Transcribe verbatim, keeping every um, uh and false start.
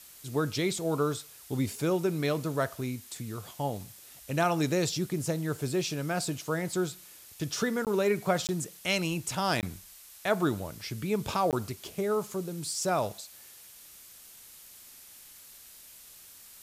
where Jase orders will be filled and mailed directly to your home. And not only this, you can send your physician a message for answers to treatment-related questions anytime. Everyone should be empowered to care for themselves.